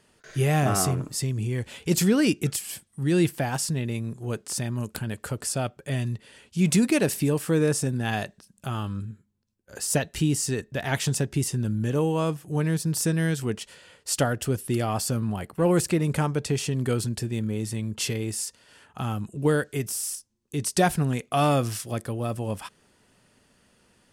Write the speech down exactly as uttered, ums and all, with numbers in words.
Yeah, um, same same here. It's really it's really fascinating what Samo kind of cooks up, and you do get a feel for this in that um, set piece, the action set piece in the middle of Winners and Sinners, which starts with the awesome like roller skating competition, goes into the amazing chase, um, where it's it's definitely of like a level of